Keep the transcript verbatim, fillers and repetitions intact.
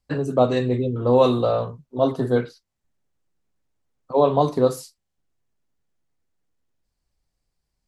نزل بعد اند جيم اللي هو المالتي فيرس. هو المالتي بس.